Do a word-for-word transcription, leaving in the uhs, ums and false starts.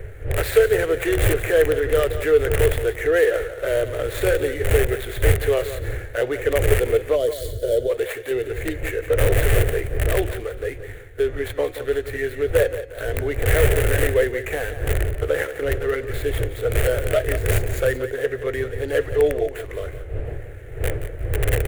I certainly have a duty of care with regard to during the course of their career, um, and certainly if they were to speak to us, uh, we can offer them advice uh, what they should do in the future, but ultimately, ultimately, the responsibility is with them. Um, we can help them in any way we can, but they have to make their own decisions, and uh, that is the same with everybody in every, all walks of life.